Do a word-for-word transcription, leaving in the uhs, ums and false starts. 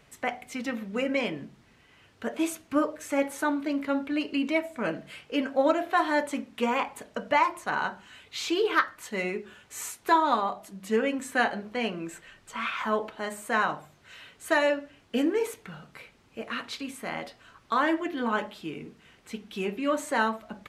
expected of women. But this book said something completely different. In order for her to get better, she had to start doing certain things to help herself. So in this book, it actually said, I would like you to give yourself a